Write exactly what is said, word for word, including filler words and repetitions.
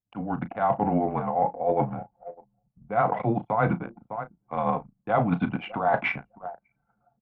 toward the Capitol and all, all of it. That whole side of it, um, that was a distraction.